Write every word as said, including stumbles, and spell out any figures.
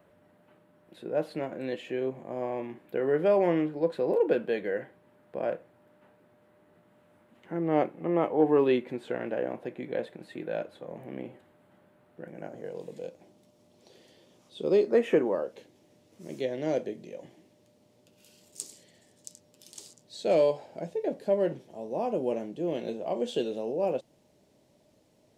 So that's not an issue. Um, the Revell one looks a little bit bigger, but I'm not I'm not overly concerned. I don't think you guys can see that, so let me bring it out here a little bit. So they, they should work. Again, not a big deal. So I think I've covered a lot of what I'm doing. Obviously there's a lot of